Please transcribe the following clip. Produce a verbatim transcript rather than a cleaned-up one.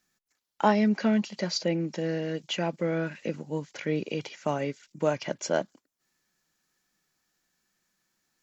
I am currently testing the Jabra Evolve three eighty-five work headset.